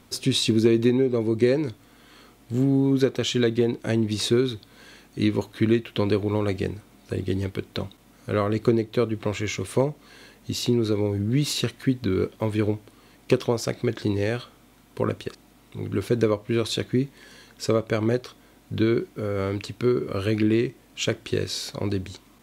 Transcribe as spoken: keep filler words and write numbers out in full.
Astuce, si vous avez des nœuds dans vos gaines, vous attachez la gaine à une visseuse et vous reculez tout en déroulant la gaine. Vous allez gagner un peu de temps. Alors les connecteurs du plancher chauffant, ici nous avons huit circuits de environ quatre-vingt-cinq mètres linéaires pour la pièce. Donc le fait d'avoir plusieurs circuits, ça va permettre de euh, un petit peu régler chaque pièce en débit.